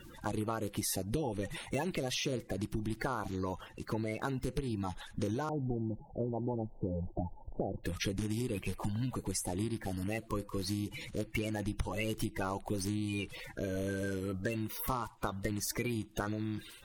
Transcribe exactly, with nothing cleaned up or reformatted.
arrivare chissà dove, e anche la scelta di pubblicarlo come anteprima dell'album è una buona scelta. Certo, c'è da dire che comunque questa lirica non è poi così è piena di poetica o così eh, ben fatta, ben scritta, non,